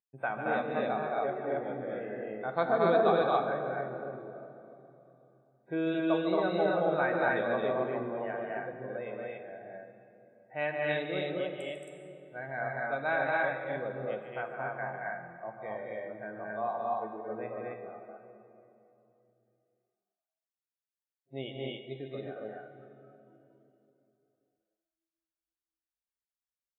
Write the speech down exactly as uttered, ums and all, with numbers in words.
สามเหลี่ยมเท่ากับเขาถ้าดูไปต่อต่อคือตรงนี้ยังคงหลายหลายเดี๋ยวเราไปดูตัวอย่างตัวเลขแทน a ด้วย x นะครับจะได้ได้ a บวก x ตามค่าการโอเคแทนสองรอบไปดูตัวเลขเลขนี่นี่นี่คือตัวอย่าง